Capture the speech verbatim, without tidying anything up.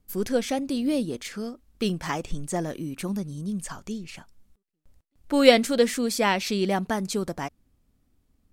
福特山地越野车并排停在了雨中的泥泞草地上。不远处的树下是一辆半旧的白